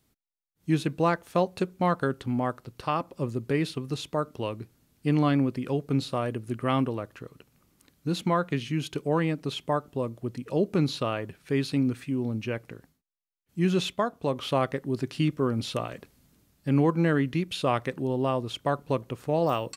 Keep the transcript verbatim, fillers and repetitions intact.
Use a black felt tip marker to mark the top of the base of the spark plug in line with the open side of the ground electrode. This mark is used to orient the spark plug with the open side facing the fuel injector. Use a spark plug socket with a keeper inside. An ordinary deep socket will allow the spark plug to fall out